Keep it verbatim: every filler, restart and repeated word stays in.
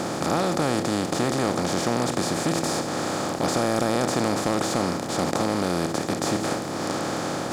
meget der i de kirkelige organisationer specifikt, og så er der af til nogle folk, som, som kommer med et, et tip.